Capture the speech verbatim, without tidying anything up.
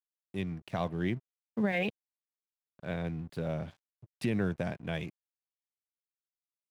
in Calgary. Right. And uh, dinner that night.